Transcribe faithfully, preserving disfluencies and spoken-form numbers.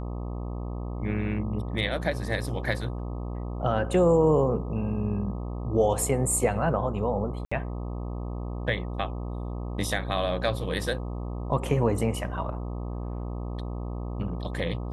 嗯，你要开始先还是我开始？呃，就嗯，我先想啊，然后你问我问题啊。对，好，你想好了，告诉我一声。OK，我已经想好了。嗯，OK。